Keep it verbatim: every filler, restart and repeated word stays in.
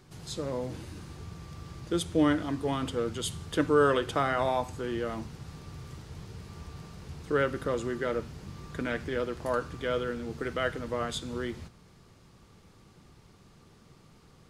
So at this point I'm going to just temporarily tie off the uh, thread because we've got to connect the other part together, and then we'll put it back in the vise and re